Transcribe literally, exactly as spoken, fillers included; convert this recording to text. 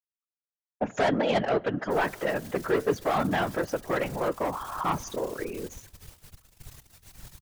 A friendly and open collective, the group is well known for supporting local hostelries.